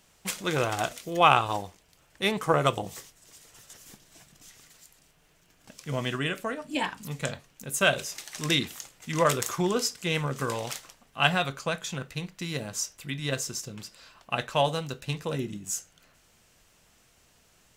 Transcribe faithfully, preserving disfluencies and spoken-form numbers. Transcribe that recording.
Look at that. Wow. Incredible. You want me to read it for you? Yeah. Okay. It says, Leaf, you are the coolest gamer girl. I have a collection of pink D S, three D S systems. I call them the Pink Ladies.